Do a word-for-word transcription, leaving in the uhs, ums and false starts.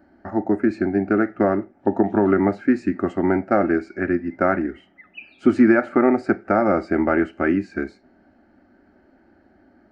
bajo coeficiente intelectual o con problemas físicos o mentales hereditarios. Sus ideas fueron aceptadas en varios países.